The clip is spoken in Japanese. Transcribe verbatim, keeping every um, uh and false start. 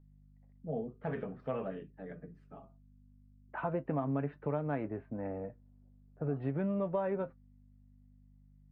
もう食べても太らないタイプですか？食べてもあんまり太らないですね。ただ自分の場合は